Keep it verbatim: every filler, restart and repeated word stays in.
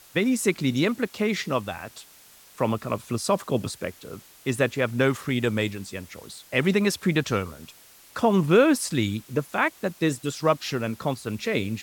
basically the implication of that from a kind of philosophical perspective is that you have no freedom, agency, and choice. Everything is predetermined. Conversely, the fact that there's disruption and constant change